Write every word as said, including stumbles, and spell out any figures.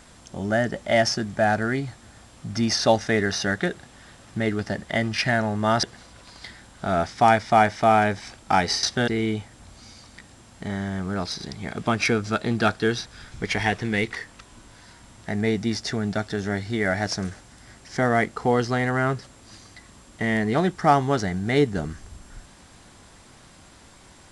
a lead-acid battery desulfator circuit made with an N-channel MOSFET, uh, five five five I S F T, and what else is in here? A bunch of uh, inductors, which I had to make. I made these two inductors right here. I had some ferrite cores laying around, and the only problem was I made them